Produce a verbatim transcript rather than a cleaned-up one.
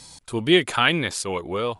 'Twill be a kindness, so it will.